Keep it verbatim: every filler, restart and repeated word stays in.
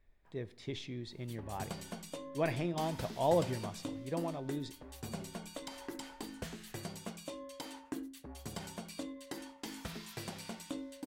tissues in your body. You want to hang on to all of your muscle. You don't want to lose it.